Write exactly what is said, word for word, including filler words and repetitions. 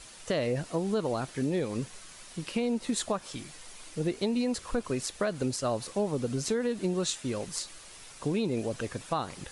Day, a little after noon, he came to Squawkee, where the Indians quickly spread themselves over the deserted English fields, gleaning what they could find.